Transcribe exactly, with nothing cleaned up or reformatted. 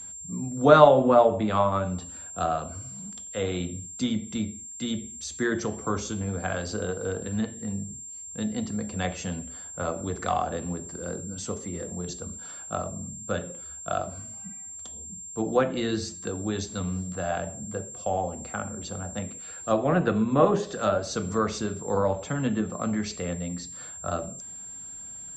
well, well beyond uh, a deep, deep, deep spiritual person who has a, a, an, an, an intimate connection uh, with God and with uh, Sophia and wisdom. Um, but uh, but what is the wisdom that that Paul encounters? And I think uh, one of the most uh, subversive or alternative understandings uh,